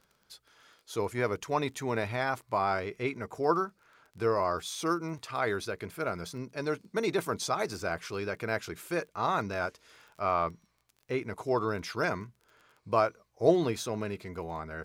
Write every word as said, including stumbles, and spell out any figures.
So if you have a twenty-two and a half by eight and a quarter, there are certain tires that can fit on this. And, and there's many different sizes, actually, that can actually fit on that uh, eight and a quarter inch rim, but only so many can go on there.